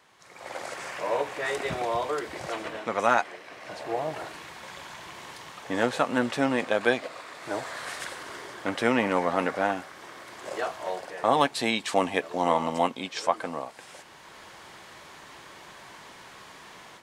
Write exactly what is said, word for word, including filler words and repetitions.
Okay, then Walter, if you're coming down. Look at that. That's Walter. You know something, them tuna ain't that big. No. Them tuna ain't over a hundred pounds. Yeah, okay. I like to see each one hit one on the one, each fucking rod.